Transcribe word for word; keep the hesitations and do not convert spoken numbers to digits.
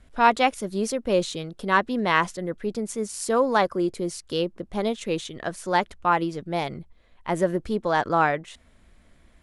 Projects of usurpation cannot be masked under pretenses so likely to escape the penetration of select bodies of men, as of the people at large.